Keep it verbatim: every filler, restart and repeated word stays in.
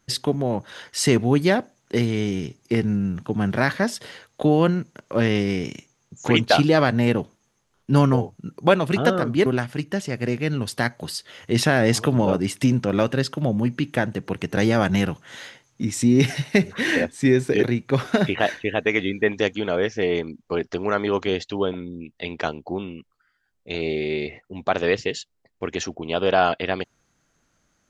es como cebolla eh, en, como en rajas con, eh, con Frita. chile habanero. No, no. Oh. Bueno, frita Ah, también, pero la frita se agrega en los tacos. Esa es como anda. distinto. La otra es como muy picante porque trae habanero. Y sí, Joder. sí es Yo, rico. fija- fíjate que yo intenté aquí una vez, eh, porque tengo un amigo que estuvo en, en Cancún eh, un par de veces, porque su cuñado era, era mexicano